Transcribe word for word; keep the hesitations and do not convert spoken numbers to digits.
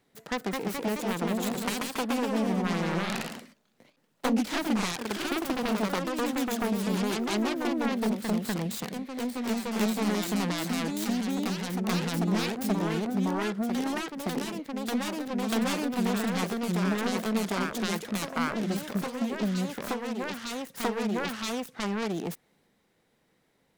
purpose is based on religion. That's the real reason why we're alive. And because of that, the consequences of every choice you make are never relevant information. Information about how to be and how not to be, nor who you want to be. And that information has no energetic charge at all. It is completely neutral. So where your highest priority is